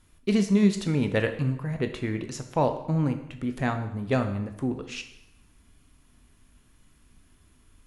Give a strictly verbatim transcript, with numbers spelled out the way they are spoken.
It is news to me that ingratitude is a fault only to be found in the young and the foolish.